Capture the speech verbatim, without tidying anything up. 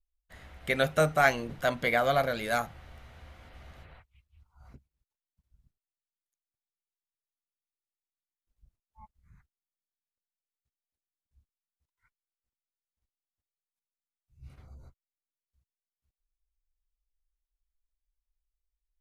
que no está tan, tan pegado a la realidad.